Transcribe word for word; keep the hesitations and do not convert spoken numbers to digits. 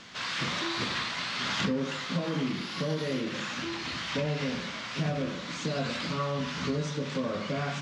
Coach Cody, Cody, Bowman, Kevin, Seth, Tom, Christopher, Fast.